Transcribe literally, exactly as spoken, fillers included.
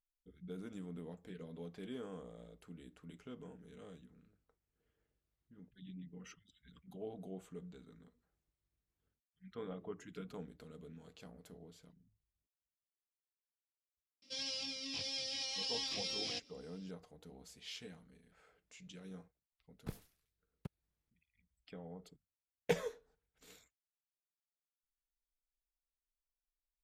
Euh, DAZN, ils vont devoir payer leurs droits télé hein, à tous les, tous les clubs, hein, mais là, ils vont, ils vont pas gagner grand-chose. C'est un gros, gros flop DAZN. Ouais. En même temps, à quoi tu t'attends en mettant l'abonnement à quarante euros, c'est Encore trente euros, je peux rien dire. Trente euros, c'est cher, mais pff, tu dis rien. trente euros. quarante.